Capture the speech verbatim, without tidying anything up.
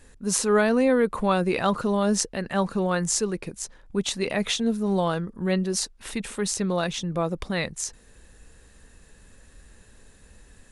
The cerealia require the alkalis and alkaline silicates, which the action of the lime renders fit for assimilation by the plants.